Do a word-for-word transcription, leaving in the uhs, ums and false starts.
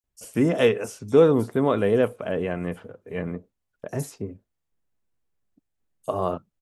في أي- أصل الدول المسلمة قليلة في يعني في يعني في آسيا. اه